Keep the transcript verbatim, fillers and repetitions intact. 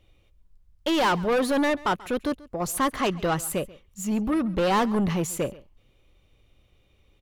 এই আৱৰ্জনাৰ পাত্ৰটোত পচা খাদ্য আছে যিবোৰ বেয়া গোন্ধাইছে।